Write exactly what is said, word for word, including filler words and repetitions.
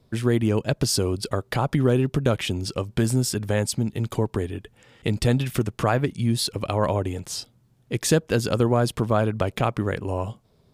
Radio episodes are copyrighted productions of Business Advancement Incorporated, intended for the private use of our audience. Except as otherwise provided by copyright law,